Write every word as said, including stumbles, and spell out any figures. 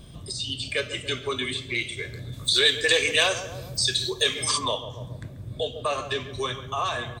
est significatif d'un point de vue spirituel. Vous avez un pèlerinage, c'est un mouvement. On part d'un point A à un